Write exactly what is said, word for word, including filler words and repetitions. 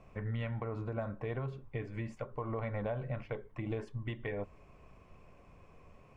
de miembros delanteros es vista por lo general en reptiles bípedos.